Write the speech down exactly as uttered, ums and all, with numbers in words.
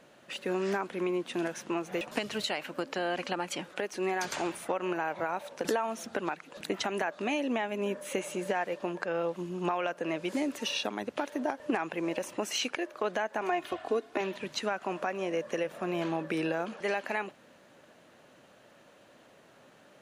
Știu, n-am primit niciun răspuns. Deci, pentru ce ai făcut uh, reclamație? Prețul nu era conform la raft la un supermarket. Deci am dat mail, mi-a venit sesizare cum că m-au luat în evidență și așa mai departe, dar n-am primit răspuns. Și cred că odată am mai făcut pentru ceva companie de telefonie mobilă, de la care am